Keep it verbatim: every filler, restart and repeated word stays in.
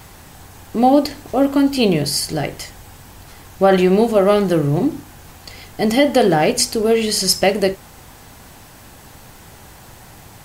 mode or continuous light, while you move around the room and head the lights to where you suspect the